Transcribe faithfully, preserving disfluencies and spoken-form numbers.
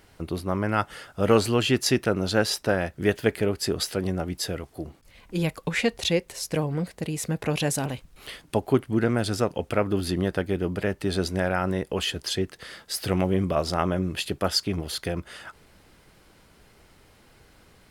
To znamená rozložit si ten řez té větve, kterou chci odstranit na více roků. Jak ošetřit strom, který jsme prořezali? Pokud budeme řezat opravdu v zimě, tak je dobré ty řezné rány ošetřit stromovým balzámem, štěpařským voskem.